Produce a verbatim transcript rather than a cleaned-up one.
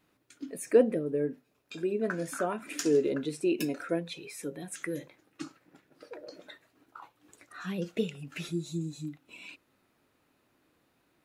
It's good though. They're leaving the soft food and just eating the crunchy, so that's good. Hi, baby.